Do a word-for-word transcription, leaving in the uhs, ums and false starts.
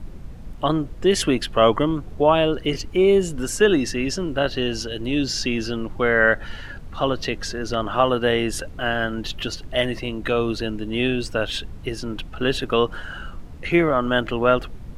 On this week's programme, while it is the silly season, that is a news season where politics is on holidays and just anything goes in the news that isn't political, here on Mental Wealth